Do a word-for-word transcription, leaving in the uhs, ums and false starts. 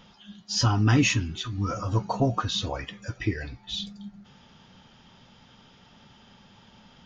Sarmatians were of a Caucasoid appearance.